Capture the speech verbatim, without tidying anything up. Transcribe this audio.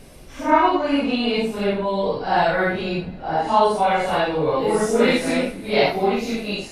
Probably the inflatable, uh, or the uh, tallest water slide in the world. Is forty-two, yeah, forty-two feet